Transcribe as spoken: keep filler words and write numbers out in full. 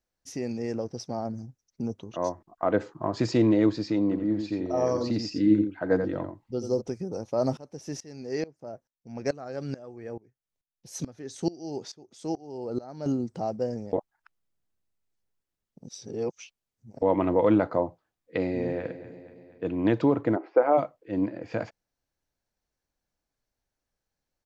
سي ان اي لو تسمع عنها نتوركس. اه عارف، اه سي سي ان اي وسي سي ان بي وسي اه وسي سي الحاجات دي. اه بالظبط كده. فانا خدت سي سي ان اي فالمجال عجبني قوي قوي، بس ما في سوقه سوق سوقه العمل تعبان يعني. بس هي اوبشن هو ما انا بقول لك اهو إيه النتورك نفسها ان